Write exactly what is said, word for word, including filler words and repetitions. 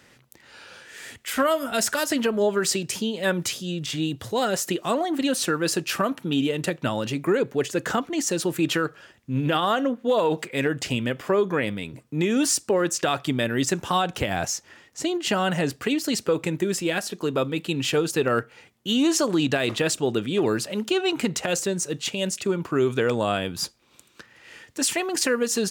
Trump, uh, Scott Saint John will oversee T M T G Plus, the online video service of Trump Media and Technology Group, which the company says will feature non-woke entertainment programming, news, sports, documentaries, and podcasts. Saint John has previously spoken enthusiastically about making shows that are easily digestible to viewers and giving contestants a chance to improve their lives. The streaming service is